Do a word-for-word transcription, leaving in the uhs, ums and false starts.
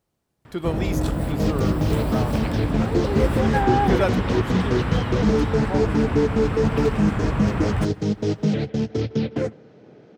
To the least deserved round. Because that's what